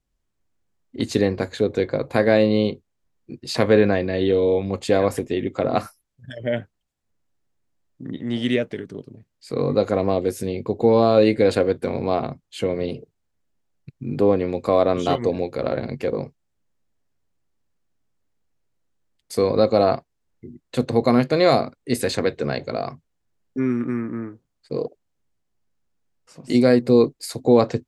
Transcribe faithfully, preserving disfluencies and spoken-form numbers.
一蓮托生というか、互いに喋れない内容を持ち合わせているから。に握り合ってるってことね。そう、だからまあ別に、ここはいくら喋ってもまあ、正味、どうにも変わらんなと思うからあれなんけど。そう、だから、ちょっと他の人には一切喋ってないから。うんうんうん。そう。意外とそこは徹